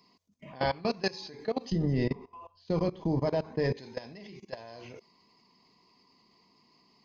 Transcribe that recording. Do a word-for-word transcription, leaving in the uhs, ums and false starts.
Un modeste cantinier se retrouve à la tête d'un héritage.